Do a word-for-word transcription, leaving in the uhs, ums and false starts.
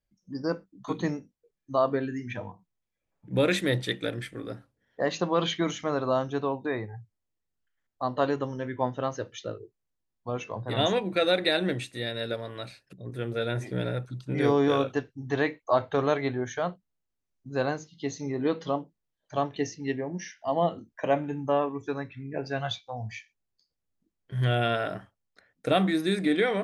Bizde Putin daha belli değilmiş ama. Barış mı edeceklermiş burada? Ya işte barış görüşmeleri daha önce de oldu ya yine. Antalya'da mı ne bir konferans yapmışlardı. Barış Ya konferansı. ama bu kadar gelmemişti yani elemanlar. Atıyorum Zelenski ve Putin de Yo yoktu yo herhalde. di- direkt aktörler geliyor şu an. Zelenski kesin geliyor. Trump Trump kesin geliyormuş. Ama Kremlin daha Rusya'dan kimin geleceğini açıklamamış. Ha. Trump yüzde yüz geliyor mu?